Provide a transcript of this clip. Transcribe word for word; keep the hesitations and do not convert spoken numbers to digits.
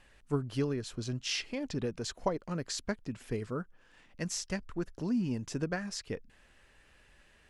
Virgilius was enchanted at this quite unexpected favor, and stepped with glee into the basket.